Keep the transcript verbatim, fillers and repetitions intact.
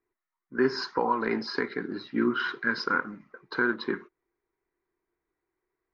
This four-lane section is used as an alternative.